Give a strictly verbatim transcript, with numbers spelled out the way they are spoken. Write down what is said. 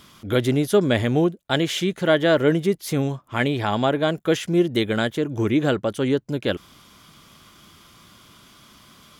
गझनीचो महमूद आनी शीख राजा रणजीत सिंह हांणी ह्या मार्गान काश्मीर देगणाचेर घुरी घालपाचो यत्न केलो.